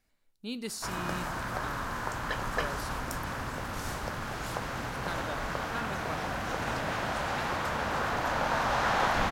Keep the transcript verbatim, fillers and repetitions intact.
Need to see um, because kind of a, kind of a